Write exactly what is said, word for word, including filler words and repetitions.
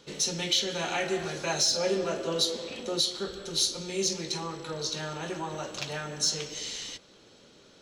to make sure that I did my best. So I didn't let those, those, those amazingly talented girls down. I didn't want to let them down and say,